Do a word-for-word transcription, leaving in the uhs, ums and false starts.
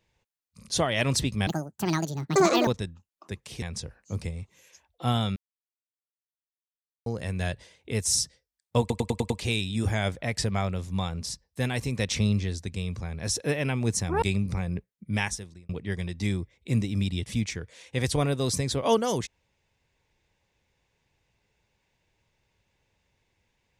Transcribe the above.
Sorry, I don't speak medical terminology now. I don't know what the, the cancer, okay? Um, and that it's, okay, you have X amount of months, then I think that changes the game plan. As, and I'm with Sam, game plan massively in what you're going to do in the immediate future. If it's one of those things where, oh no,